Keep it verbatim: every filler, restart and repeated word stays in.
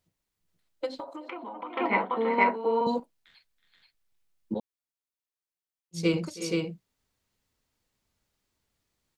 그래서 그렇게 먹어도 먹어도 되고. 뭐 그치, 그치.